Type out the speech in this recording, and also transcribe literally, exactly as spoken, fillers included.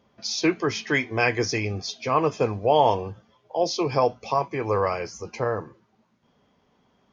At Super Street Magazine's Jonathan Wong also helped popularize the term.